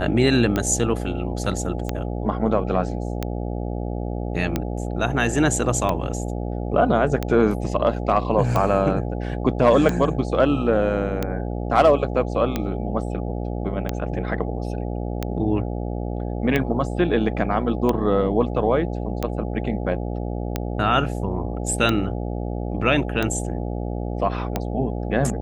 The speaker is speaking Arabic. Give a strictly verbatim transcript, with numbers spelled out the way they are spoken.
مين اللي مثله في المسلسل بتاعه؟ محمود عبد العزيز. جامد. لا احنا عايزين اسئله صعبه يا اسطى. لا انا عايزك تعال خلاص تعالى. كنت هقول لك برضو سؤال. تعالى اقول لك طيب سؤال ممثل برضو بما انك سالتني حاجه ممثلين. قول. مين الممثل اللي كان عامل دور والتر وايت في مسلسل بريكنج باد؟ عارفه، استنى، براين كرانستون. صح مظبوط، جامد.